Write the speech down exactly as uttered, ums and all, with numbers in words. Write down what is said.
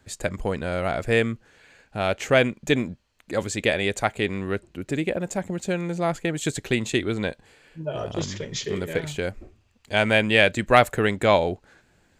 It's ten pointer out of him. Uh, Trent didn't obviously get any attacking. Re did he get an attacking return in his last game? It's just a clean sheet, wasn't it? No, um, just a clean sheet. In the yeah. fixture. And then, yeah, Dubravka in goal.